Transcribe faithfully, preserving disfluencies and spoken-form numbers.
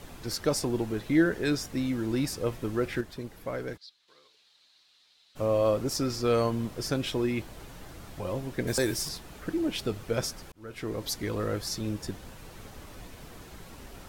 discuss a little bit here is the release of the RetroTink five X Pro. Uh, this is um, essentially, well, what can I say? This is pretty much the best retro upscaler I've seen to